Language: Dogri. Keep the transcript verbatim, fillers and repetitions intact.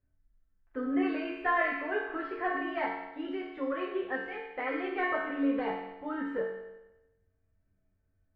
तुं'दे लेई साढ़े कोल खुश खबरी ऐ की जे चोरें गी असें पैह्लें गै पकड़ी लेदा ऐ। पुलस